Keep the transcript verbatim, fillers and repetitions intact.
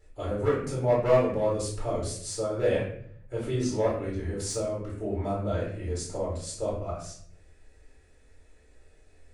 I have written to my brother by this post, so that, if he is likely to have sailed before Monday, he has time to stop us.